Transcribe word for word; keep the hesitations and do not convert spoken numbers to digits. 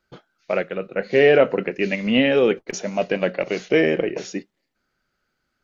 para que la trajera porque tienen miedo de que se mate en la carretera y así.